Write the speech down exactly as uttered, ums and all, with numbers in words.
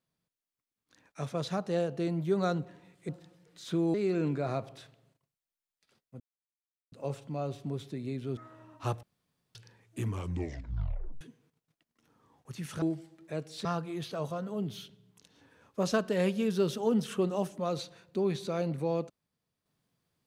Ach, was hat er den Jüngern zu erzählen gehabt? Und oftmals musste Jesus habt immer noch. Und die Frage ist auch an uns. Was hat der Herr Jesus uns schon oftmals durch sein Wort